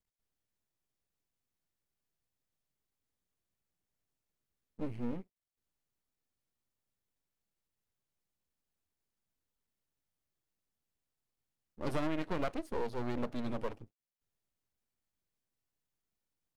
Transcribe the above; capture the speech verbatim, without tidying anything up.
Ujú. ¿O sea, no viene con lápiz o solo el lápiz viene aparte?